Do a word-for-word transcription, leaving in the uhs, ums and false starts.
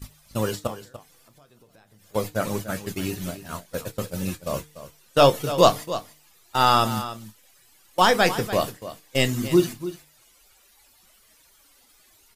know what his thought is. I'm probably going to go back and forth. I don't know which one I should be using right now, but that's what I'm going to use both. So, the book. Um, why write the book? And who's...